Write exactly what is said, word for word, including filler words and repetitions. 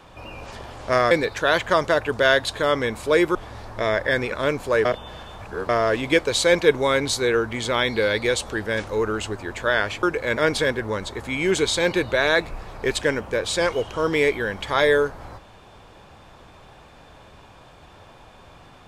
Uh, and that trash compactor bags come in flavor uh, and the unflavored. Uh, you get the scented ones that are designed to, I guess, prevent odors with your trash, and unscented ones. If you use a scented bag, it's gonna that scent will permeate your entire